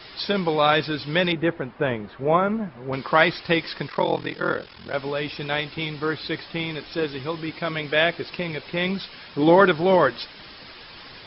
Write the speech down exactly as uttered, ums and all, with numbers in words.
symbolizes many different things. One, when Christ takes control of the earth. Revelation nineteen, verse sixteen, it says that He'll be coming back as King of Kings, Lord of Lords.